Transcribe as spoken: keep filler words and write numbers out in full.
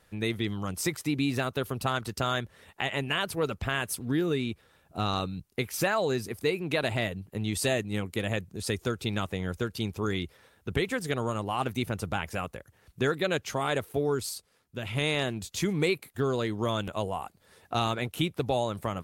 And they've even run six D Bs out there from time to time. And, and that's where the Pats really um, excel, is if they can get ahead, and you said, you know, get ahead, say thirteen nothing or thirteen three, the Patriots are going to run a lot of defensive backs out there. They're going to try to force the hand to make Gurley run a lot um, and keep the ball in front of